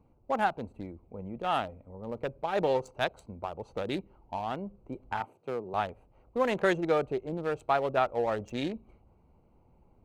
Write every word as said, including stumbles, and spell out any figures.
What happens to you when you die? And we're going to look at Bible text and Bible study on the afterlife. We want to encourage you to go to inverse bible dot org.